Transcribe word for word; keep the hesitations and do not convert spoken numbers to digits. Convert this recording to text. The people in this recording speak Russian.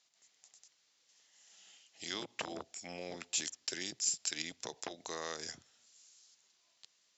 ютуб мультик тридцать три попугая